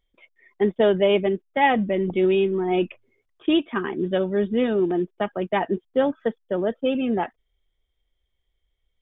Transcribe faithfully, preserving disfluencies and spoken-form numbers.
And so they've instead been doing like tea times over Zoom and stuff like that, and still facilitating that